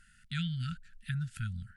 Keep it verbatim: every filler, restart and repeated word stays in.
ill luck, and the fowler.